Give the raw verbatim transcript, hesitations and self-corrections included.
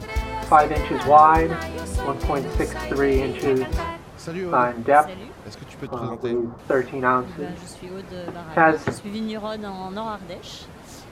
five inches wide, one point six three inches uh, in depth, Est-ce que tu peux te présenter? thirteen ounces. Je suis Aude Baraka. Je suis vigneronne en Nord-Ardèche.